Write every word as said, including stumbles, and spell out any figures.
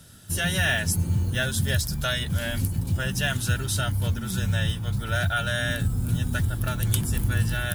Jest. Ja już wiesz, tutaj e, powiedziałem, że ruszam po drużynę i w ogóle, ale nie, tak naprawdę nic nie powiedziałem